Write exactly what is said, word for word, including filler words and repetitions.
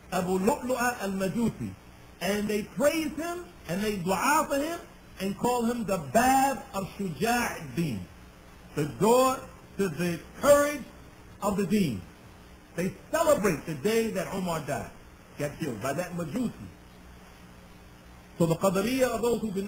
Abu Lu'lu'a al-Majusi. And they praise him and they dua for him and call him the Bab of Shuja' Deen, the door to the courage of the Deen. They celebrate the day that Umar died, got killed by that Majusi. So the Qadariyya are those who